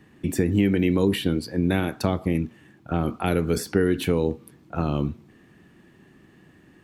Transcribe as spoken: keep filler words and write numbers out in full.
and human emotions and not talking um, out of a spiritual um